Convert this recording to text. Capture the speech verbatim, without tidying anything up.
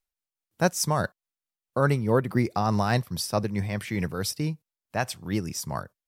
That's smart. Earning your degree online from Southern New Hampshire University? That's really smart.